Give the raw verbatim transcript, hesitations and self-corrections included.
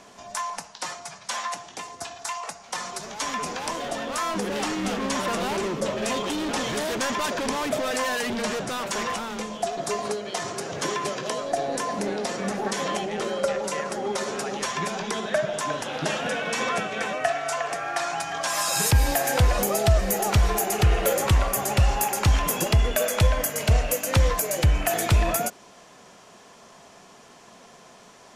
Je sais même pas comment il faut aller à la ligne de départ.